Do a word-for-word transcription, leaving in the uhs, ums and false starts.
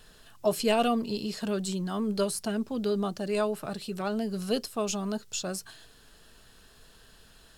ofiarom i ich rodzinom dostępu do materiałów archiwalnych wytworzonych przez